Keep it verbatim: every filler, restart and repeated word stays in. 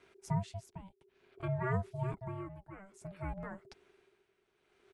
So she spake, and Ralph yet lay on the grass and heard not.